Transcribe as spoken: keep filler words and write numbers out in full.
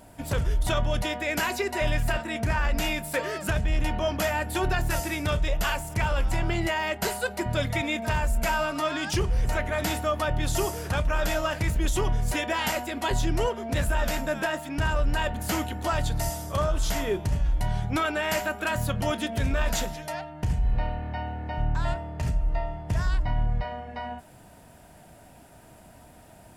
Все будет иначе, делит сотри границы. Забери бомбы отсюда, сотри ноты оскала. Где меня эта сука только не таскала. Но лечу, за границу снова пишу о правилах и смешу себя этим. Почему? Мне завидно до финала, на бит суки плачут. Оу, oh, щит. Но на этот раз все будет иначе.